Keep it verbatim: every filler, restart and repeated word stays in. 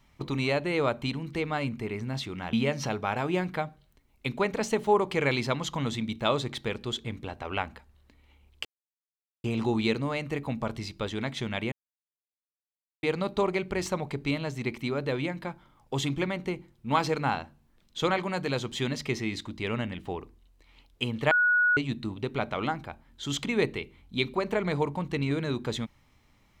oportunidad de debatir un tema de interés nacional y en salvar a Bianca, encuentra este foro que realizamos con los invitados expertos en Plata Blanca. Que el gobierno entre con participación accionaria, el gobierno otorgue el préstamo que piden las directivas de Avianca o simplemente no hacer nada. Son algunas de las opciones que se discutieron en el foro. Entra a YouTube de Plata Blanca, suscríbete y encuentra el mejor contenido en educación.